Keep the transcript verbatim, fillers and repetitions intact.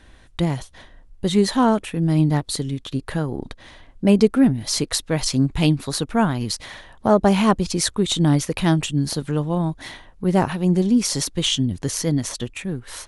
death, but whose heart remained absolutely cold, made a grimace expressing painful surprise, while by habit he scrutinized the countenance of Laurent without having the least suspicion of the sinister truth.